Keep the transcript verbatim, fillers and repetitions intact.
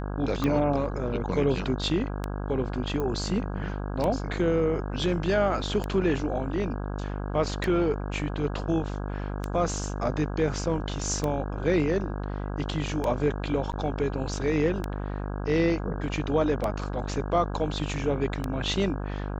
ou D'accord. bien Je euh, connais Call of bien. Duty, Call of Duty aussi. Mhm. Donc, C'est euh, j'aime bien surtout les jeux en ligne parce que tu te trouves face à des personnes qui sont réelles et qui jouent avec leurs compétences réelles et ouais. que tu dois les battre. Donc, c'est pas comme si tu joues avec une machine